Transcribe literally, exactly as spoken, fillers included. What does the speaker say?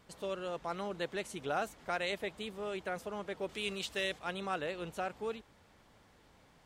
Acestor panouri de plexiglas care efectiv îi transformă pe copii în niște animale, în țarcuri.